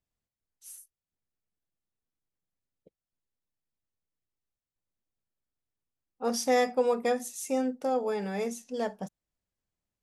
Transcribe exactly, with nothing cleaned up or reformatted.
O sea, como que a veces siento, bueno, es la